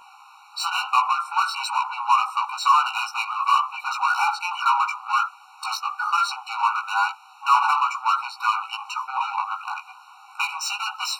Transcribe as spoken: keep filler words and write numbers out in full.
So that number fourteen is what we want to focus on as they move up, because we're asking how much work does the person do on the bag, not how much work is done in total on the bag. They can see that this